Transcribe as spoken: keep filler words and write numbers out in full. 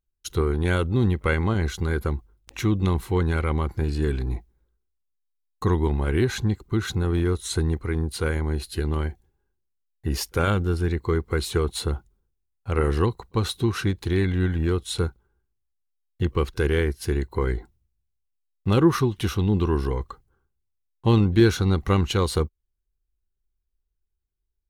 что ни одну не поймаешь на этом чудном фоне ароматной зелени. Кругом орешник пышно вьется непроницаемой стеной, и стадо за рекой пасется, рожок пастуший трелью льется и повторяется рекой. Нарушил тишину дружок. Он бешено промчался